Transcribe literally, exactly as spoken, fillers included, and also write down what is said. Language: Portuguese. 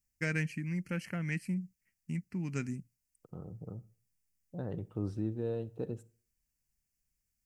garantido em praticamente em, em tudo ali. Aham. É, inclusive é interessante.